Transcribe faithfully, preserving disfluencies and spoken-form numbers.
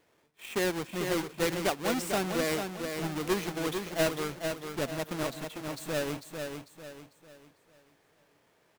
shared with me, hey, Dave, you got one Sunday when you lose your voice ever, you have nothing else that you can say.